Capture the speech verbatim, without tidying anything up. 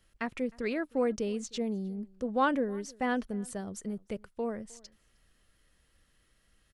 After three or four days' journeying, the wanderers found themselves in a thick forest.